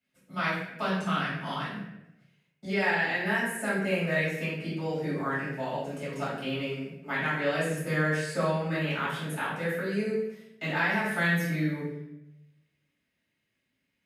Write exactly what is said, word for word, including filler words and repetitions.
my fun time on. Yeah, and that's something that I think people who aren't involved in tabletop gaming might not realize is there are so many options out there for you. And I have friends who